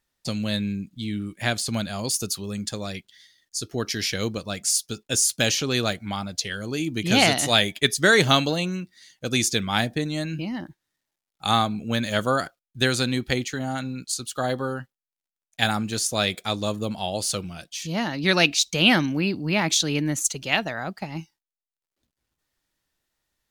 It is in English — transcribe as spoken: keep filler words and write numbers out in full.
when you have someone else that's willing to like support your show, but like sp- especially like monetarily, because yeah. it's like it's very humbling, at least in my opinion. Yeah. Um, whenever there's a new Patreon subscriber, and I'm just like, I love them all so much. Yeah, you're like, damn, we we actually in this together. Okay.